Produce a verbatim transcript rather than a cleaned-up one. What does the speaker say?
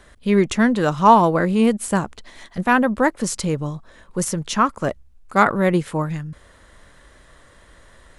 He returned to the hall where he had supped, and found a breakfast table with some chocolate got ready for him.